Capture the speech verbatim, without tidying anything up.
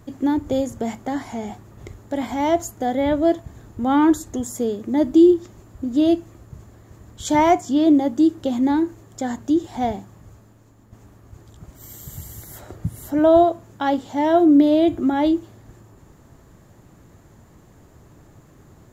इतना तेज बहता है। Perhaps the river wants to say, नदी ये शायद ये नदी कहना चाहती है। Flow, I have made my